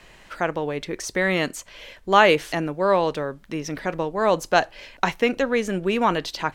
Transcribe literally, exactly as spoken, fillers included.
incredible way to experience life and the world, or these incredible worlds. But I think the reason we wanted to tackle